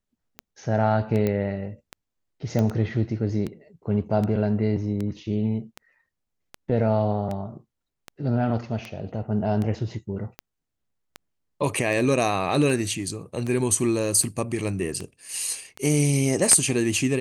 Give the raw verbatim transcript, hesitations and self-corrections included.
Sarà che, che siamo cresciuti così con i pub irlandesi vicini, però secondo me è un'ottima scelta, andrei sul sicuro. Ok, allora, allora è deciso, andremo sul, sul pub irlandese. E adesso c'è da decidere